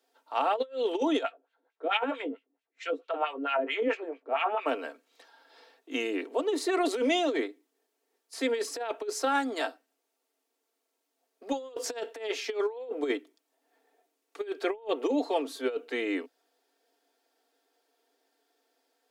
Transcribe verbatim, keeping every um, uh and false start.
Алілуя! Камінь, що став наріжним каменем. І вони всі розуміли ці місця Писання, бо це те, що робить Петро Духом Святим.